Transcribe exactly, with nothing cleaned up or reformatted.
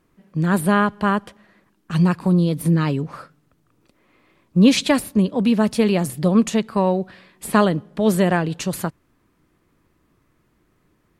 na západ a nakoniec na juh. Nešťastní obyvatelia z domčekov sa len pozerali, čo sa